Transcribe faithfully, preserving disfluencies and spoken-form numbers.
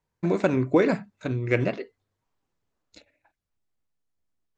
Mỗi phần cuối là phần gần nhất ấy.